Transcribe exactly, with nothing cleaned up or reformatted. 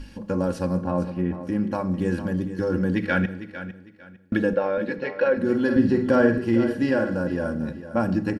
noktalar sana tavsiye ettiğim tam gezmelik, görmelik hani bile daha önce tekrar görülebilecek gayet keyifli yerler yani. Bence tek